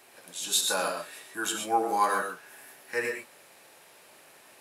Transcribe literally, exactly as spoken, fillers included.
It's just, uh, here's more water heading